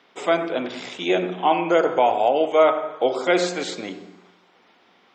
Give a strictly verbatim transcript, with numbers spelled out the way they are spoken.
vind in geen ander behalwe Augustus nie.